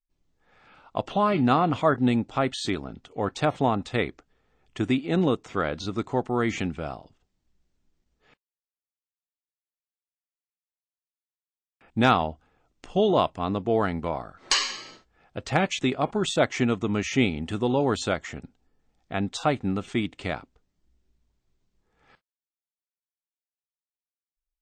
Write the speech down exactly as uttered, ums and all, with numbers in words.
Apply non-hardening pipe sealant or Teflon tape to the inlet threads of the corporation valve. Now, pull up on the boring bar. Attach the upper section of the machine to the lower section and tighten the feed cap.